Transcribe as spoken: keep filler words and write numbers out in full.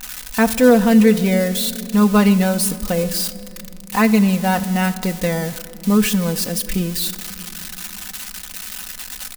After a hundred years, nobody knows the place. Agony that enacted there, motionless as peace.